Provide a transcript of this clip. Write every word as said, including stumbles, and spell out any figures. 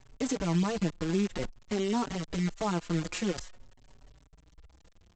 Isabel might have believed it, and not have been far from the truth.